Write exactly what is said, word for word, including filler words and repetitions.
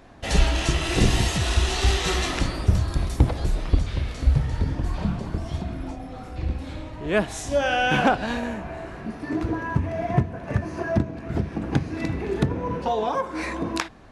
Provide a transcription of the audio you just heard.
Yes. Yeah. Tall, huh?